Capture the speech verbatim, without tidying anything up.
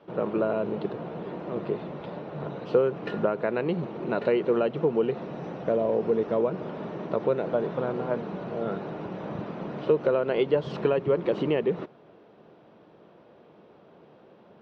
pelan-pelan gitu. Okey. So sebelah kanan ni nak tarik terlalu laju pun boleh, kalau boleh kawan, ataupun nak tarik perlahan-lahan. Ha. So kalau nak adjust kelajuan kat sini ada.